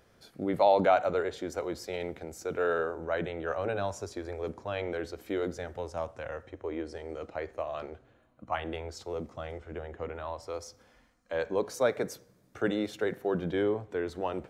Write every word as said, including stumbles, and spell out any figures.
We've all got other issues that we've seen. Consider writing your own analysis using libclang. There's a few examples out there of people using the Python bindings to libclang for doing code analysis. It looks like it's pretty straightforward to do. There's one